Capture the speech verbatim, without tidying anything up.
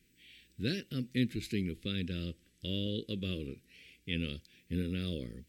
That I'm interesting to find out all about it in a in an hour.